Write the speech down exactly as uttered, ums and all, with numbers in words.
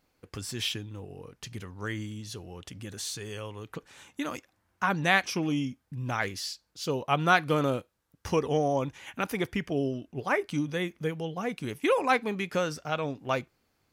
a position or to get a raise or to get a sale. Or, you know, I'm naturally nice, so I'm not going to put on. And I think if people like you, they, they will like you. If you don't like me because I don't like